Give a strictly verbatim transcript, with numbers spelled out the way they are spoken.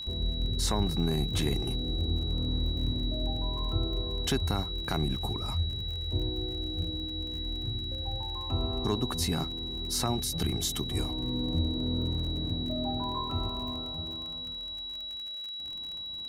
Sądny dzień. Czyta Kamil Kula. Produkcja Soundstream Studio.